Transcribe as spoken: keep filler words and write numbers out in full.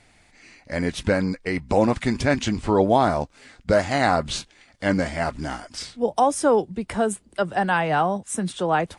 And it's been a bone of contention for a while, the haves and the have-nots. Well, also because of N I L since July